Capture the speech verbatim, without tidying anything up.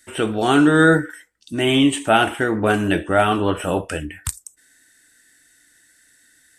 The Wanderers main sponsor when the ground was opened.